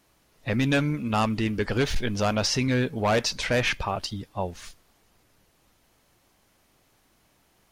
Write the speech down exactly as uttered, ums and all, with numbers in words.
Eminem nahm den Begriff in seiner Single "White Trash Party" auf.